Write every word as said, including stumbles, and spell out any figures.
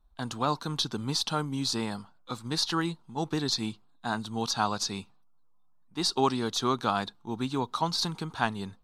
and welcome to the Mistholme Museum of Mystery, Morbidity and Mortality. This audio tour guide will be your constant companion